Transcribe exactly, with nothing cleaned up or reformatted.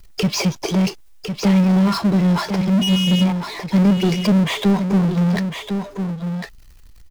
кэпсэттилэр кэпсээнилээх барыахтарын ыҥырына аны биирдин устуох буоллунар устуох буоллунар